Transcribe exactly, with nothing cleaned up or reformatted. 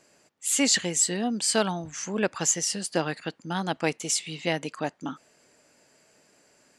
Si je résume, selon vous, le processus de recrutement n'a pas été suivi adéquatement.